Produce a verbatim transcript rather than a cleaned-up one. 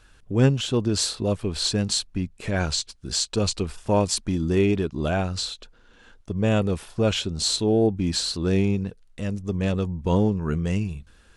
When shall this slough of sense be cast, this dust of thoughts be laid at last, the man of flesh and soul be slain, and the man of bone remain?